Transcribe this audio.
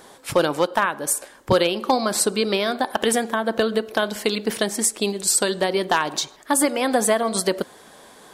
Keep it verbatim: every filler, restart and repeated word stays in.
Foram votadas, porém com uma subemenda apresentada pelo deputado Felipe Francischini do Solidariedade. As emendas eram dos deputados